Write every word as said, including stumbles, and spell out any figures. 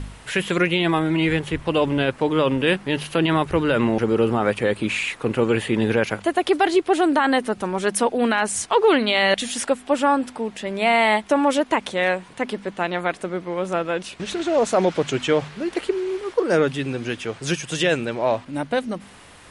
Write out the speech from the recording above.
Wszyscy w rodzinie mamy mniej więcej podobne poglądy, więc to nie ma problemu, żeby rozmawiać o jakichś kontrowersyjnych rzeczach. Te takie bardziej pożądane to to może co u nas ogólnie, czy wszystko w porządku, czy nie. To może takie, takie pytania warto by było zadać. Myślę, że o samopoczuciu, no i takim ogólnie rodzinnym życiu, z życiu codziennym, o. Na pewno